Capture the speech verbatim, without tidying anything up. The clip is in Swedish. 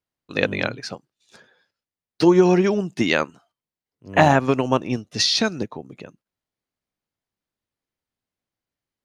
anledningar liksom. Då gör det ju ont igen. Mm. Även om man inte känner komikern.